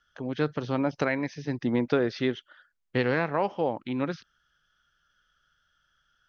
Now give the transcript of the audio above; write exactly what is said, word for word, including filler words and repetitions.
que muchas personas traen ese sentimiento de decir, pero era rojo y no eres